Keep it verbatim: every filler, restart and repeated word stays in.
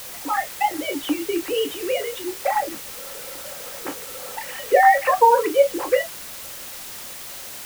My message, U C P G managing says. There are a couple of additional bits